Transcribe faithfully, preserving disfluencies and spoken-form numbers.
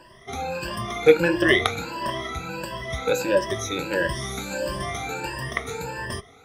Pikmin three. Guess you guys can see it here.